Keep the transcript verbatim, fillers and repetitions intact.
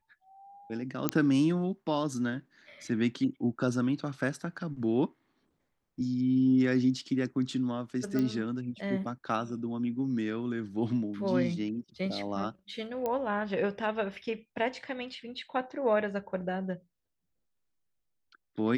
Foi legal também o pós, né? Você vê que o casamento, a festa acabou e a gente queria continuar Todo mundo festejando. A gente foi é. pra casa de um amigo meu, levou um monte de Foi. gente A pra gente lá. continuou lá. já- Eu tava, eu fiquei praticamente vinte e quatro horas acordada. Foi,